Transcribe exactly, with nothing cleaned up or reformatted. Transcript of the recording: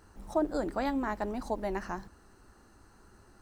คนอื่นก็ยังมากันไม่ครบเลยนะคะ